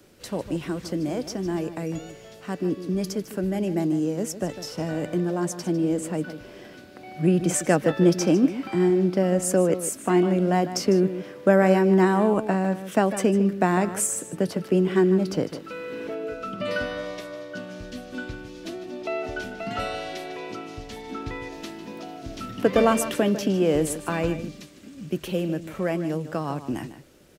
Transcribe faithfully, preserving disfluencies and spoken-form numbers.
Taught me how to knit, and I, I hadn't knitted for many, many years, but uh, in the last ten years I'd rediscovered knitting, and uh, so it's finally led to where I am now, uh, felting bags that have been hand knitted. For the last twenty years I became a perennial gardener.